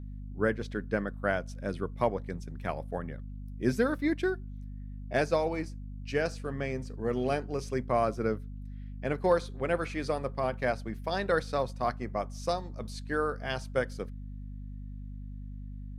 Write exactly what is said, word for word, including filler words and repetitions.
registered Democrats as Republicans in California. Is there a future? As always, Jess remains relentlessly positive. And of course, whenever she's on the podcast, we find ourselves talking about some obscure aspects of